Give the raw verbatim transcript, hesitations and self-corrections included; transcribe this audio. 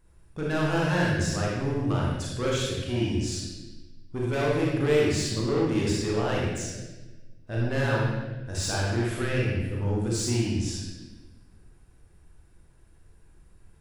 But now her hands like moonlight brush the keys, with velvet grace, melodious delight. And now a sad refrain from overseas.